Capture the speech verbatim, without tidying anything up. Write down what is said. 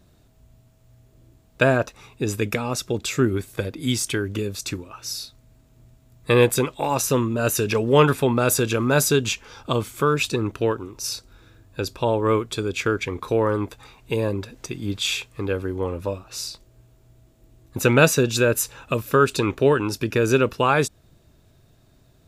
That is the gospel truth that Easter gives to us. And it's an awesome message, a wonderful message, a message of first importance, as Paul wrote to the church in Corinth and to each and every one of us. It's a message that's of first importance because it applies